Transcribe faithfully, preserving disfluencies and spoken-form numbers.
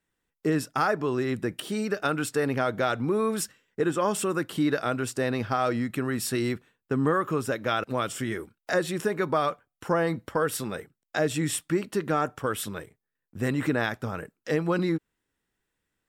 is, I believe, the key to understanding how God moves. It is also the key to understanding how you can receive the miracles that God wants for you. As you think about praying personally, as you speak to God personally, then you can act on it. And when you